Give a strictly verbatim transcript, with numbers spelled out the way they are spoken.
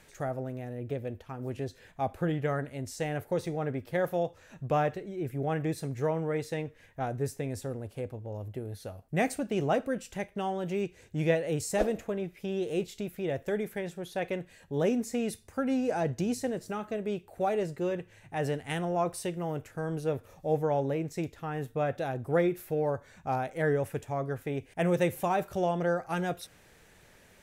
traveling at a given time, which is uh, pretty darn insane. Of course, you want to be careful, but if you want to do some drone racing, uh, this thing is certainly capable of doing so. Next, with the Lightbridge technology, you get a seven twenty p H D feed at thirty frames per second. Latency is pretty uh, decent. It's not going to be quite as good as an analog signal in terms of overall latency times, but uh, great for uh, aerial photography. And with a five kilometer unobstructed